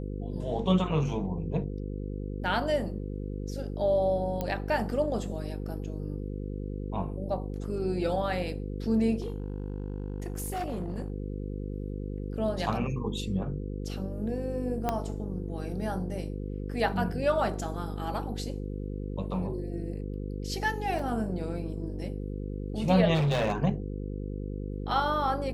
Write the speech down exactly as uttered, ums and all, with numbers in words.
뭐 어떤 장르 주로 보는데? 나는 술, 어 약간 그런 거 좋아해. 약간 좀 어. 뭔가 그 영화의 분위기? 특색이 있는? 그런 약간 장르로 치면? 장르가 조금 뭐 애매한데 그 약간 음. 그 영화 있잖아. 알아 혹시? 어떤 거? 그 시간 여행하는 여행이 있는데 시간 여행자의 아내? 아 아니